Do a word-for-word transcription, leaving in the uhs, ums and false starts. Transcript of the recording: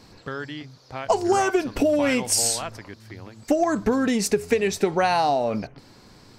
Birdie, putt, eleven points. That's a good feeling. Four birdies to finish the round.